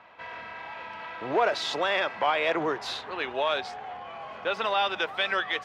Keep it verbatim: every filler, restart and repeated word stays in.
What a slam by Edwards. It really was. Doesn't allow the defender to get